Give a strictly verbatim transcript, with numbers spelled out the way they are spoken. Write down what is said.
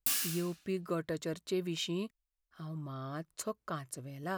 येवपी गटचर्चेविशीं हांव मातसो कांचवेलां.